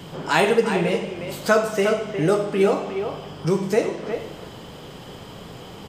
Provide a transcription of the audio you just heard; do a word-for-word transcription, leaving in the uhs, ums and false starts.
आयुर्वेद में सबसे लोकप्रिय रूप से